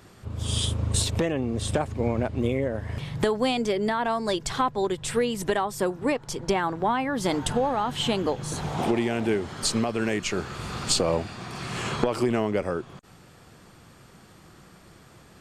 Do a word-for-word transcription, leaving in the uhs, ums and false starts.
spinning stuff going up in the air. The wind not only toppled trees but also ripped down wires and tore off shingles. What are you going to do? It's Mother Nature. So luckily no one got hurt.